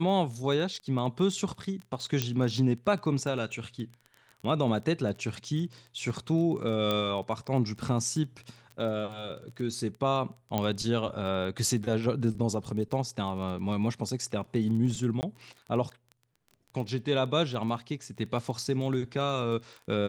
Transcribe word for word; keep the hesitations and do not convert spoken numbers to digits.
un voyage qui m'a un peu surpris parce que j'imaginais pas comme ça la Turquie. Moi, dans ma tête, la Turquie, surtout euh, en partant du principe euh, que c'est pas, on va dire, euh, que c'est déjà- dans un premier temps, c'était un- moi, moi je pensais que c'était un pays musulman, alors que quand j'étais là-bas, j'ai remarqué que c'était pas forcément le cas euh, euh,